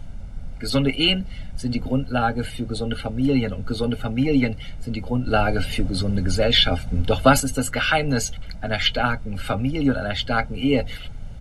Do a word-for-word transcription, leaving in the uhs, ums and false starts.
Gesunde Ehen sind die Grundlage für gesunde Familien und gesunde Familien sind die Grundlage für gesunde Gesellschaften. Doch was ist das Geheimnis einer starken Familie und einer starken Ehe?